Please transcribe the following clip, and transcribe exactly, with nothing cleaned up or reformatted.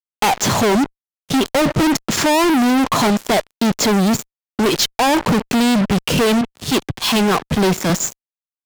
At home, he opened four new concept eateries which all quickly became hip hangout places.